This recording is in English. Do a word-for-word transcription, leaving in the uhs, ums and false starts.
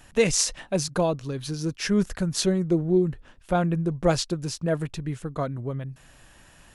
This, as God lives, is the truth concerning the wound found in the breast of this never-to-be-forgotten woman.